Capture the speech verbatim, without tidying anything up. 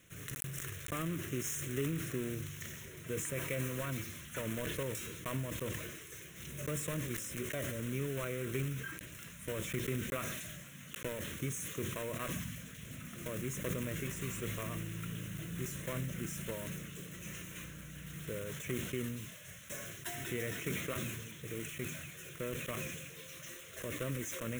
Pump is linked to the second one for motor, pump motor. First one is you add a new wiring for three-pin plug for this to power up. For this automatic switch to power up. This one is for the three-pin electric plug, electrical plug. Bottom is connected